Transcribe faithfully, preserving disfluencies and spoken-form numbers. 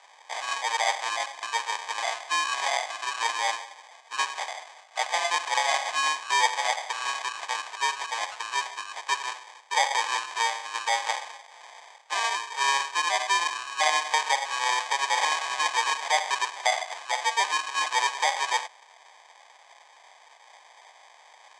integrasi sebagai integrasi via di bagian listrik. Akan integrasi dua kelas permisif sensitif kelas permisif sensitif ya sebenarnya dibaca. Ini sebenarnya yang terjadi terjadi ini dari satu depan. Jadi posisinya dari satu depan.